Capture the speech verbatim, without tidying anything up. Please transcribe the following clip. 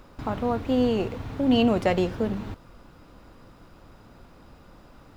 ขอโทษพี่พรุ่งนี้หนูจะดีขึ้น